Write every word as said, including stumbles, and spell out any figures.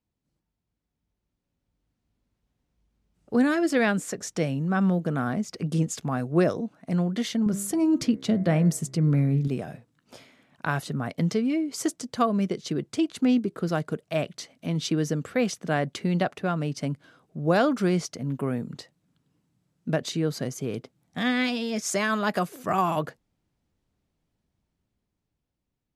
When I was around sixteen, Mum organised, against my will, an audition with singing teacher Dame Sister Mary Leo. After my interview, Sister told me that she would teach me because I could act, and she was impressed that I had turned up to our meeting well-dressed and groomed. But she also said, "Ah, you sound like a frog."